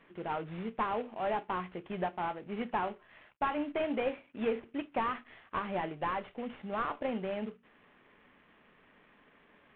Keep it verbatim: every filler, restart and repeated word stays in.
cultural digital, olha a parte aqui da palavra digital, para entender e explicar a realidade, continuar aprendendo